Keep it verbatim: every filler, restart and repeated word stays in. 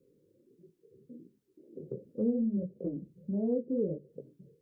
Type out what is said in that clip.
Умница, молодец.